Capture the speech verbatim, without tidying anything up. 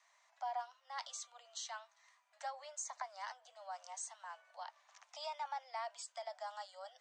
Parang nais mo rin siyang gawin sa kanya ang ginawa niya sa Magwat. Kaya naman labis talaga ngayon